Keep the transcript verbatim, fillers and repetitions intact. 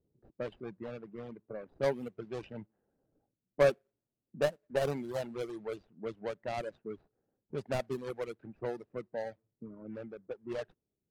especially at the end of the game, to put ourselves in a position. But that, that in the end really was, was what got us, was just not being able to control the football, you know, and then the, the, the